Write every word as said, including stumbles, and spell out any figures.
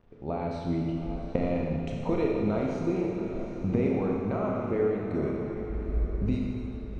last week, and to put it nicely, they were not very good. The